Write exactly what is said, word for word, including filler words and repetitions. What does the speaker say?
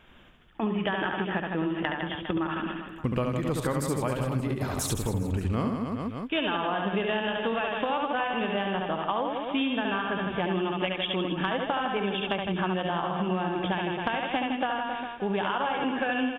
um sie dann applikationsfertig zu machen. Und dann geht das Ganze weiter an die Ärzte vermutlich, ne? Genau, also wir werden das soweit vorbereiten, wir werden das auch aufziehen, danach ist es ja nur noch sechs Stunden haltbar, dementsprechend haben wir da auch nur ein kleines Zeitfenster, wo wir arbeiten können.